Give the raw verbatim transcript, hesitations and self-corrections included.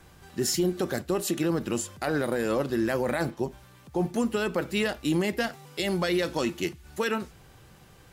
de ciento catorce kilómetros alrededor del lago Ranco, con punto de partida y meta en Bahía Coique. Fueron